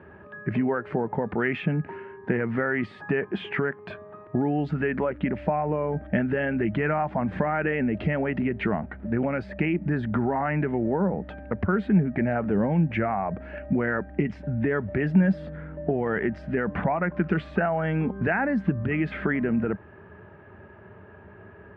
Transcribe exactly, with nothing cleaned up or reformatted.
If you work for a corporation, they have very sti- strict rules that they'd like you to follow, and then they get off on Friday and they can't wait to get drunk. They want to escape this grind of a world. A person who can have their own job where it's their business or it's their product that they're selling, that is the biggest freedom that a